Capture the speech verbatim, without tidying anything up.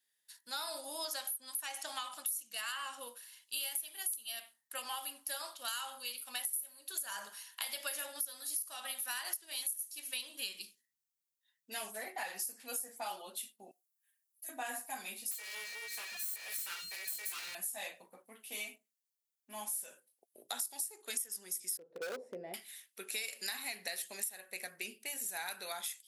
não usa, não faz tão mal quanto cigarro. E é sempre assim, é, promovem tanto algo e ele começa a ser muito usado. Aí depois de alguns anos descobrem várias doenças que vêm dele. Não, verdade. Isso que você falou, tipo, é basicamente isso nessa época, porque, nossa, as consequências ruins que isso trouxe, né? Porque, na realidade, começaram a pegar bem pesado, eu acho